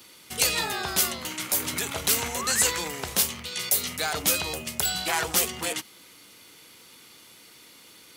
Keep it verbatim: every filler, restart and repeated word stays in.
Do, do the ziggle. Gotta wiggle, gotta whip, whip.